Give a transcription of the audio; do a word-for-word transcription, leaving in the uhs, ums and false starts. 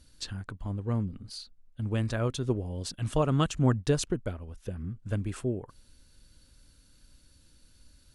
attack upon the Romans, and went out of the walls and fought a much more desperate battle with them than before.